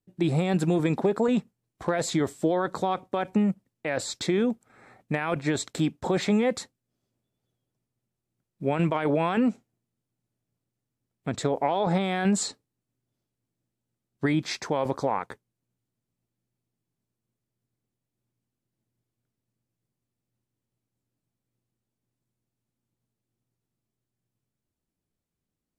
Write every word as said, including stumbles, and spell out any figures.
the hands moving quickly, press your four o'clock button, S two. Now just keep pushing it one by one until all hands reach twelve o'clock.